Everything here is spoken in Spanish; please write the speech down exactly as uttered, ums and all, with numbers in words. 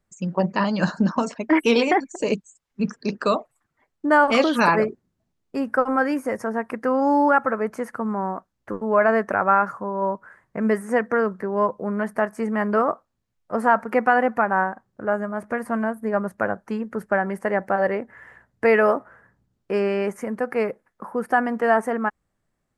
cincuenta años, ¿no? O sea, ¿qué le haces? ¿Me explicó? No, Es justo. raro. Y, y como dices, o sea, que tú aproveches como tu hora de trabajo, en vez de ser productivo, uno estar chismeando. O sea, pues qué padre para las demás personas, digamos para ti, pues para mí estaría padre, pero eh, siento que justamente das el